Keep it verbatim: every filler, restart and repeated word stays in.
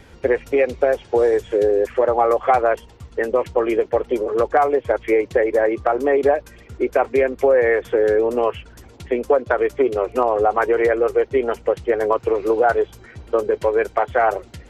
trescientas pues eh, fueron alojadas en dos polideportivos locales, Afiaiteira y Palmeira, y también pues eh, unos cincuenta vecinos, ¿no? La mayoría de los vecinos pues tienen otros lugares donde poder pasar